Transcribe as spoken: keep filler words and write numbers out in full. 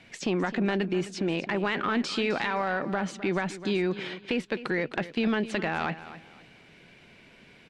team recommended these to me. I went onto our Recipe Rescue Facebook group a few months ago. I